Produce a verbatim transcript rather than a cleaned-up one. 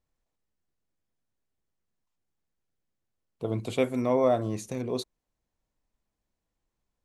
طب انت شايف ان هو يعني يستاهل اوسكار؟